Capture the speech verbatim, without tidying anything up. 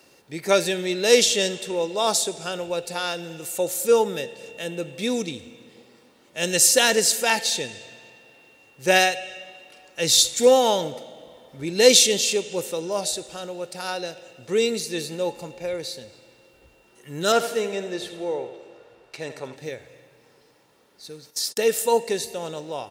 Because in relation to Allah subhanahu wa ta'ala and the fulfillment and the beauty and the satisfaction that a strong relationship with Allah subhanahu wa ta'ala brings, there's no comparison. Nothing in this world can compare. So stay focused on Allah.